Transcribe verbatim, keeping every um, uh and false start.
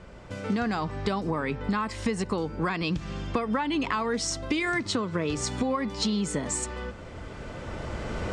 No, no, don't worry. Not physical running, but running our spiritual race for Jesus.